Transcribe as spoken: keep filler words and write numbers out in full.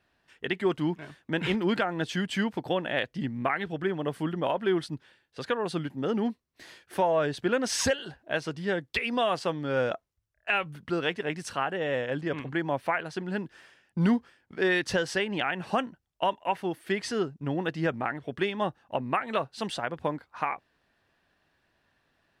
Ja, det gjorde du. Ja. Men inden udgangen af tyve tyve, på grund af de mange problemer, der fulgte med oplevelsen, så skal du altså lytte med nu. For øh, spillerne selv, altså de her gamere, som øh, er blevet rigtig, rigtig trætte af alle de her mm. problemer og fejl, har simpelthen nu øh, taget sagen i egen hånd om at få fikset nogle af de her mange problemer og mangler, som Cyberpunk har.